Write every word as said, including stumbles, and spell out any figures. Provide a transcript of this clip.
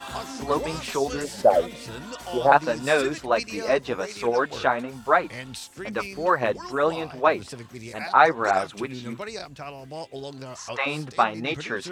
sloping shoulders side. He hath a nose like the edge of a sword shining bright, and a forehead brilliant white, and eyebrows which you stained by nature's